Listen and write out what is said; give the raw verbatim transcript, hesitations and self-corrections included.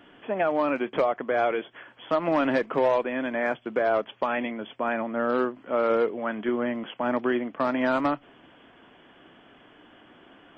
The thing I wanted to talk about is someone had called in and asked about finding the spinal nerve uh, when doing spinal breathing pranayama.